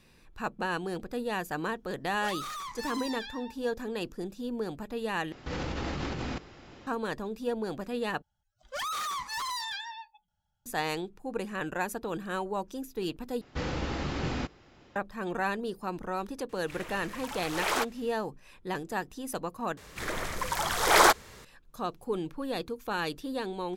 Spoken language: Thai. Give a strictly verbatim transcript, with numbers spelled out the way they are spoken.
ผับบาร์เมืองพัทยาสามารถเปิดได้จะทำให้นักท่องเที่ยวทั้งในพื้นที่เมืองพัทยาเข้ามาท่องเที่ยวเมืองพัทยาแสงผู้บริหารร้านสโตนเฮาส์ Walking Street พัทยารับทางร้านมีความพร้อมที่จะเปิดบริการให้แก่นักท่องเที่ยวหลังจากที่สบคขอบคุณผู้ใหญ่ทุกฝ่ายที่ยังมอง